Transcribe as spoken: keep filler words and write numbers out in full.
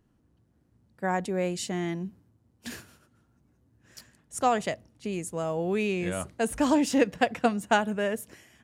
graduation, scholarship. Jeez Louise. Yeah. A scholarship that comes out of this.